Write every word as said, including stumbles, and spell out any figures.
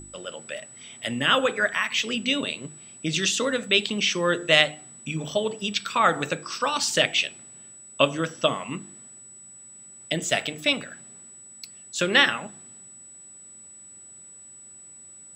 a little bit. And now what you're actually doing is you're sort of making sure that you hold each card with a cross section of your thumb and second finger. So now